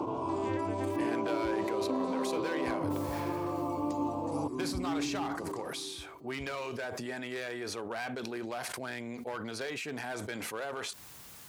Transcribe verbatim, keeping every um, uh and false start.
And uh, it goes on there. So there you have it. This is not a shock, of course. We know that the N E A is a rabidly left-wing organization, has been forever.